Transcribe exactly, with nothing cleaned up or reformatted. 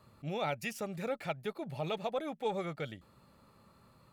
ମୁଁ ଆଜି ସନ୍ଧ୍ୟାର ଖାଦ୍ୟକୁ ଭଲ ଭାବରେ ଉପଭୋଗ କଲି।